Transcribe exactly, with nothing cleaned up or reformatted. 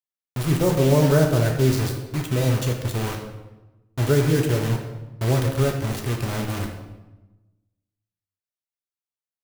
As we felt the warm breath on our faces, each man checked his oar. "I'm right here, children. I want to correct the mistake in our mind."